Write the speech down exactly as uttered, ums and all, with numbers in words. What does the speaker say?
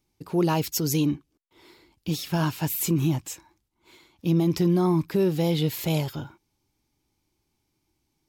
Co live zu sehen. Ich war fasziniert. Et maintenant, que vais-je faire?